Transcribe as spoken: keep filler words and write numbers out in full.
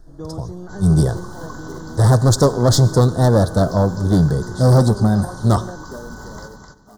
Indián. Tehát most a Washington elverte a Green Bay-t is. Na, hagyjuk már. Na.